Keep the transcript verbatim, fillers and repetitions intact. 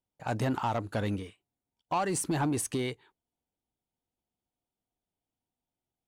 अध्ययन आरंभ करेंगे और इसमें हम इसके